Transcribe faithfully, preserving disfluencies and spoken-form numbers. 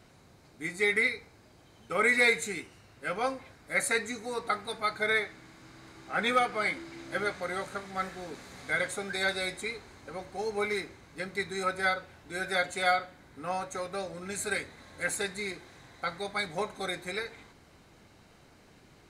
BJD डरी जाइछि एवं एसएचजी को तांको पाखरे आनिबा पई एबे पर्यवेक्षक मान को डायरेक्शन दिया जाइछि एवं को भली जेमती दुई हजार दुई हजार चार नौ चौदह उन्नीस रे एसएचजी तांको पई भोट करिथिले